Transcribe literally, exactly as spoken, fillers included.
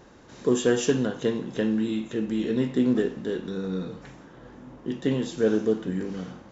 possession lah can can be can be anything that that uh you think is valuable to you lah